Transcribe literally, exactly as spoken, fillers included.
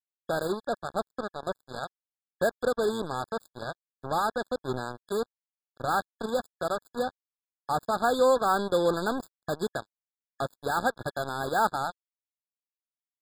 उत्तरैकसहस्रतमस्य फेब्रवरी मासस्य द्वादशदिनाङ्के राष्ट्रियस्तरस्य असहयोगान्दोलनं स्थगितम्। अस्याः घटनायाः